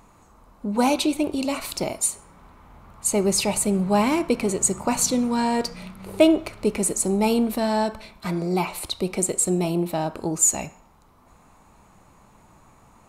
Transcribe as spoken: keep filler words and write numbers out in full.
Where do you think you left it? So we're stressing where because it's a question word, think because it's a main verb, and left because it's a main verb also.